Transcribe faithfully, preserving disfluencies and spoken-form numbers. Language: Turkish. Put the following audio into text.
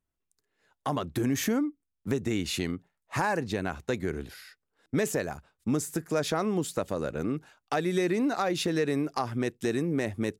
Ama dönüşüm ve değişim her cenahta görülür. Mesela mıstıklaşan Mustafa'ların, Alilerin, Ayşelerin, Ahmetlerin, Mehmetlerin,